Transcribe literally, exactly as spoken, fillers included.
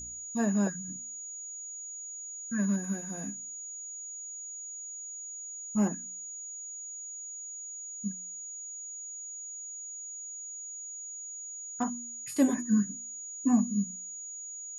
はいはい。はいはいはいはい。はい。うん。あ、してます、してます。うんうん。